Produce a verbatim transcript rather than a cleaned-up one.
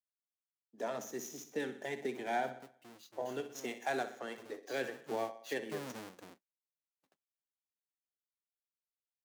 Dans ces systèmes intégrables, on obtient à la fin des trajectoires périodiques.